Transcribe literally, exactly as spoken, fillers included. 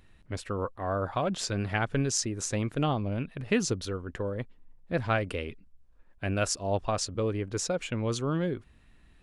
Mister R. Hodgson happened to see the same phenomenon at his observatory at Highgate, and thus all possibility of deception was removed.